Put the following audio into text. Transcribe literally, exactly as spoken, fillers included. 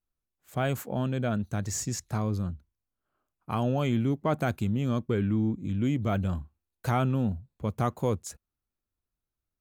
five hundred thirty-six thousand. Àwọn ìlú pàtàkì mìíràn pẹ̀lú ìlú Ìbàdàn, Kano, Port Harcourt,